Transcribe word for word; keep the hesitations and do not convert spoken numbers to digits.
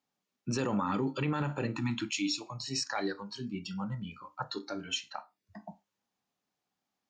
Zeromaru rimane apparentemente ucciso quando si scaglia contro il Digimon nemico a tutta velocità.